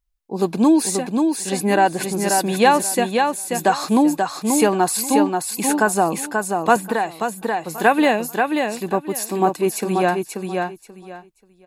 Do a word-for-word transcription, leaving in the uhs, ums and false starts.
Улыбнулся, улыбнулся, жизнерадостно, жизнерадостно засмеялся, засмеялся, вздохнул, вздохнул, сел на стул, сел на стул и сказал, и сказал: «Поздравь, поздравь, поздравляю, поздравляю», — с любопытством ответил я.